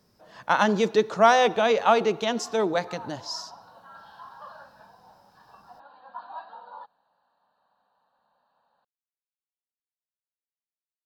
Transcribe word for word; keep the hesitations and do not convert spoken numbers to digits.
And you have to cry out against their wickedness.